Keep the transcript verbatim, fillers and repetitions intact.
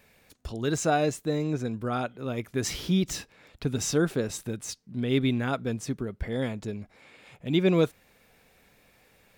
politicized things and brought like this heat to the surface that's maybe not been super apparent. And, and even with